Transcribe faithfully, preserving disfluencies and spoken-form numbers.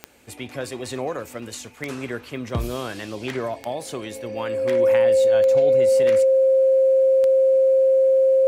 It's because it was an order from the Supreme Leader Kim Jong-un, and the leader also is the one who has uh, told his citizens